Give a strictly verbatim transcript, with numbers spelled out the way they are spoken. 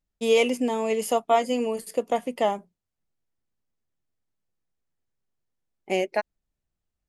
E eles não, eles só fazem música pra ficar. É, tá.